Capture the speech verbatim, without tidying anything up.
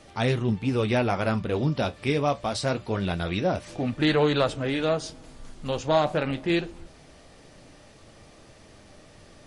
Ha irrumpido ya la gran pregunta: ¿qué va a pasar con la Navidad? Cumplir hoy las medidas nos va a permitir